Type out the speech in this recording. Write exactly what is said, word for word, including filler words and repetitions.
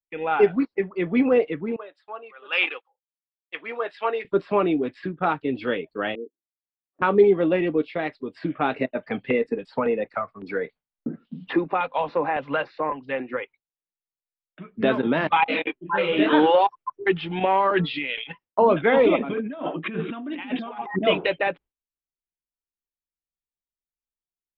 if we if, if we went if we went twenty relatable. If we went twenty for twenty with Tupac and Drake, right? How many relatable tracks would Tupac have compared to the twenty that come from Drake? Tupac also has less songs than Drake. Doesn't matter. By a, by a large margin. Oh, a very large. But no, because somebody can talk. I think that that's